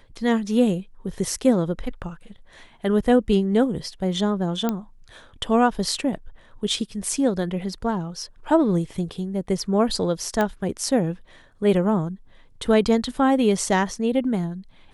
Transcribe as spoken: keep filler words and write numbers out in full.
Thénardier, with the skill of a pickpocket, and without being noticed by Jean Valjean, tore off a strip which he concealed under his blouse, probably thinking that this morsel of stuff might serve, later on, to identify the assassinated man